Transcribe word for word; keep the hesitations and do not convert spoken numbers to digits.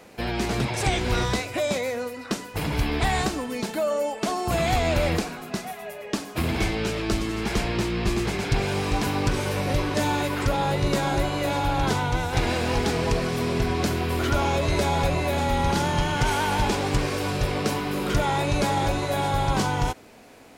Take my hand and we go away. And I cry, I, I, cry, I, I, cry, I, I.